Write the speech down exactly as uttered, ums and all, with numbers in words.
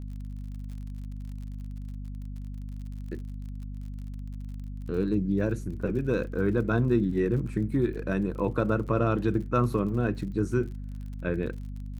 Öyle giyersin tabii de öyle ben de giyerim. Çünkü hani o kadar para harcadıktan sonra açıkçası hani